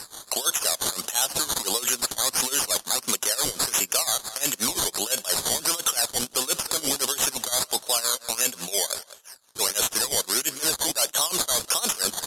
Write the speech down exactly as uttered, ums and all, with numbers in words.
Workshops from pastors, theologians, counselors like Mike McGarrow and Sissy Gar, and music led by Sandra McCracken, the Lipscomb University Gospel Choir, and more. Join us today at rootedministry dot com slash conference